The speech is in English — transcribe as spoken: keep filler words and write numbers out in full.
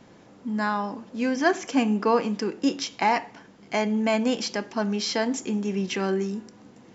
Now users can go into each app and manage the permissions individually